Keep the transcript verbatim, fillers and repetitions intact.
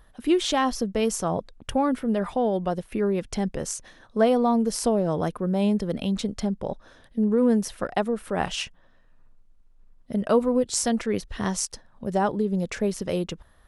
A few shafts of basalt, torn from their hold by the fury of tempests, lay along the soil like remains of an ancient temple, in ruins forever fresh, and over which centuries passed without leaving a trace of age.